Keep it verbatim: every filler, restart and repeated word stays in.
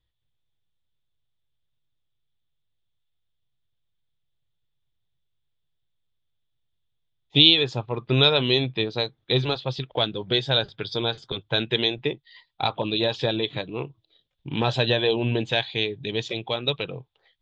Sí, desafortunadamente, o sea, es más fácil cuando ves a las personas constantemente a cuando ya se alejan, ¿no? Más allá de un mensaje de vez en cuando, pero